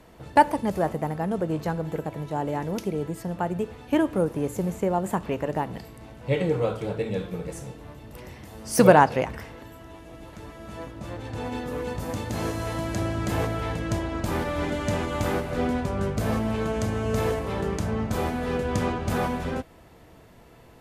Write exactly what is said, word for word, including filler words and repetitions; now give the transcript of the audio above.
පැත්තක් නැතුව ඇත දැනගන්න ඔබගේ ජංගම දුරකථන ජාලය අනුව තිරේ දිස්වන පරිදි හිරු ප්‍රවෘත්ති එස් එම් එස් සේවාව සක්‍රිය කරගන්න. හෙට හිරු රාත්‍රී හතෙන් යල්පුන කැසෙන. සුබ රාත්‍රියක්.